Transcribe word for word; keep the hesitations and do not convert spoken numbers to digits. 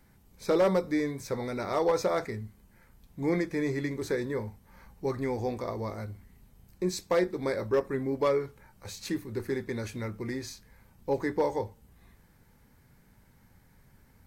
Salamat din sa mga naawa sa akin, ngunit hinihiling ko sa inyo, huwag niyo akong kaawaan. In spite of my abrupt removal as Chief of the Philippine National Police, okay po ako.